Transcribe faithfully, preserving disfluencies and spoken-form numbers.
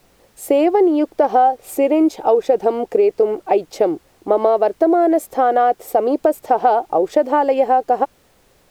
सेवनियुक्तः syringe औषधं क्रेतुम् ऐच्छम्। मम वर्तमानस्थानात् समीपस्थः औषधालयः कः?